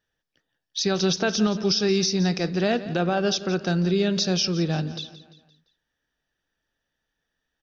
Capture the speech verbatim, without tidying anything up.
Si els estats no posseïssin aquest dret, debades pretendrien ser sobirans.